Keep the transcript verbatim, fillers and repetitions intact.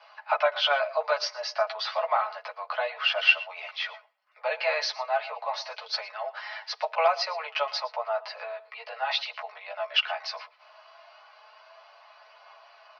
a także obecny status formalny tego kraju w szerszym ujęciu. Belgia jest monarchią konstytucyjną z populacją liczącą ponad jedenaście i pół miliona mieszkańców.